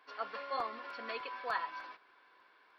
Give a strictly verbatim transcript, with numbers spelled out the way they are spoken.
of the foam to make it flat.